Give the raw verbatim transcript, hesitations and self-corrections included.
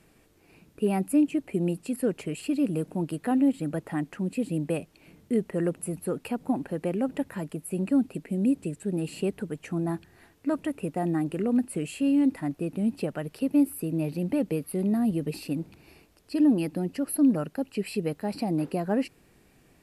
Tian Zenju Pumi Jizo Chu Shiri Lekongi Kanlu Rimbatan Chungji Rimbe, U Pelop Zinzo Kapkong Pepe Lokta Kagi Zingyong Ti Pumi Dikzu Ne She Tuba Chungna, Lokta Teta Nangi Loma Tsu Sheyun Tan Dedun Jebar Keben Signe Rimbe Bezun Na Yubashin, Jilung Yedon Choksum Lorkap Jupshibe Kasha Ne Gyagarish